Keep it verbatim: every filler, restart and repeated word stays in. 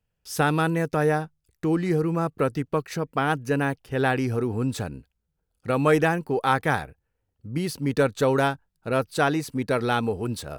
सामान्यतया, टोलीहरूमा प्रतिपक्ष पाँचजना खेलाडीहरू हुन्छन् र मैदानको आकार बिस मिटर चौडा र चालिस मिटर लामो हुन्छ।